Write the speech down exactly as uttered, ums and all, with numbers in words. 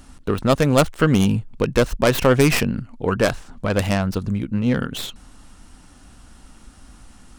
There was nothing left for me but death by starvation or death by the hands of the mutineers.